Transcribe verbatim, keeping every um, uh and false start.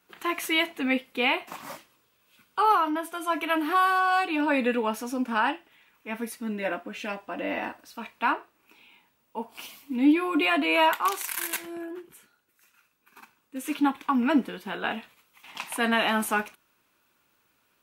Tack så jättemycket. Åh, nästa sak är den här. Jag har ju det rosa sånt här. Jag har faktiskt funderat på att köpa det svarta. Och nu gjorde jag det. Asfint. Det ser knappt använt ut heller. Sen är det en sak.